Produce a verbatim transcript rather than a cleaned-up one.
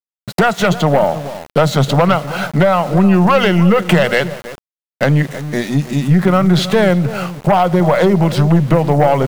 That's just a wall. That's just a wall. Now, now when you really look at it, and you, you can understand why they were able to rebuild the wall